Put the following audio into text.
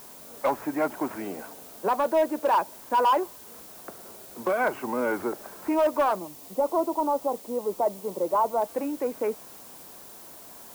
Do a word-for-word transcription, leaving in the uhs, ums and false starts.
Auxiliar de cozinha. Lavador de pratos. Salário? Baixo, mas... Senhor Gorman, de acordo com o nosso arquivo, está desempregado há trinta e seis...